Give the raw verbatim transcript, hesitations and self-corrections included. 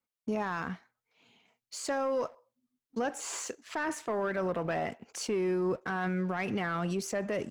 Yeah. So let's fast forward a little bit to um, right now. You said that